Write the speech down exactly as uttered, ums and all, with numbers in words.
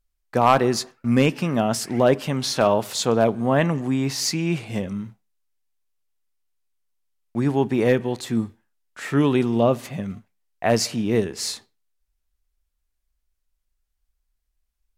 God is making us like himself so that when we see him, we will be able to truly love him as he is.